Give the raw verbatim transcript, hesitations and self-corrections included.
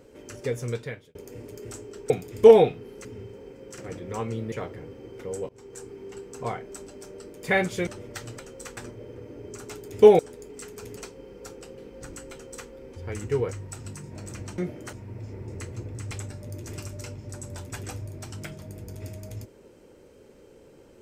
Let's get some attention. Boom. Boom! I did not mean the shotgun. Go well. Alright. Tension. Boom! That's how you do it.